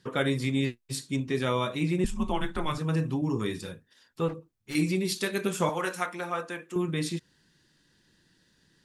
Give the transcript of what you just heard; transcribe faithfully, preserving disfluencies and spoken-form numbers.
দরকারি জিনিস কিনতে যাওয়া, এই জিনিসগুলো তো অনেকটা মাঝে মাঝে দূর হয়ে যায়। তো এই জিনিসটাকে তো শহরে থাকলে হয়তো একটু বেশি